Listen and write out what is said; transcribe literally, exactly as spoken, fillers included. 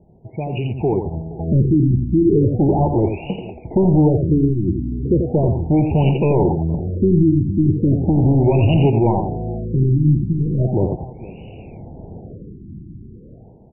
Sergeant Ford, including three A C outlets, Turbo S P E, Quickstart three point oh, T V C C T V one hundred watt, and a outlet.